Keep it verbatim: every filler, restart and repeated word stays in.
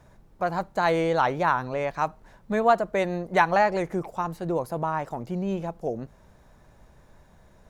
ประทับใจหลายอย่างเลยครับไม่ว่าจะเป็นอย่างแรกเลยคือความสะดวกสบายของที่นี่ครับผม